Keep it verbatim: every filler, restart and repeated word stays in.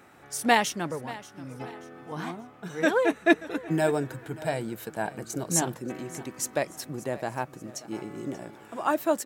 Smash number one. Smash number one. What? Really? No one could prepare you for that. It's not no. something that you could expect would ever happen to you, you know. I felt